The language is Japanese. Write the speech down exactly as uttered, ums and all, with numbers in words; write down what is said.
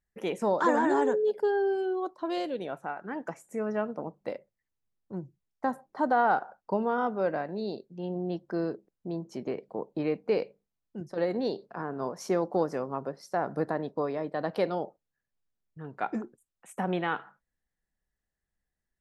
そう、あるあるある。ニンニクを食べるにはさ、なんか必要じゃんと思って。うん。た、ただ、ごま油にニンニクミンチでこう入れて、うん、それにあの塩麹をまぶした豚肉を焼いただけの、なんか、スタミナ